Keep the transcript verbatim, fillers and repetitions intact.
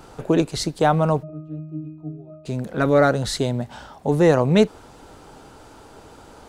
quelli che si chiamano progetti di coworking, lavorare insieme, ovvero mettere